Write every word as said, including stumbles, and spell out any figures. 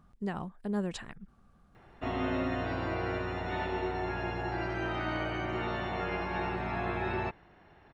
No, another time.